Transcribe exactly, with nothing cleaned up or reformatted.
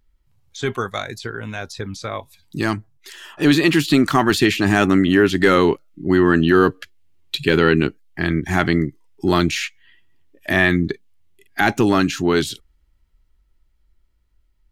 supervisor, and that's himself. Yeah. It was an interesting conversation I had with them years ago. We were in Europe together and, and having lunch. And at the lunch was